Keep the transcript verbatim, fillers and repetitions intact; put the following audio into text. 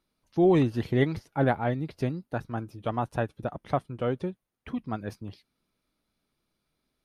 Obwohl sich längst alle einig sind, dass man die Sommerzeit wieder abschaffen sollte, tut man es nicht.